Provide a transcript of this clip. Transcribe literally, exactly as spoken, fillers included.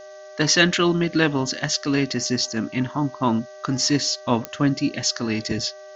The Central Mid-Levels escalator system in Hong Kong consists of twenty escalators.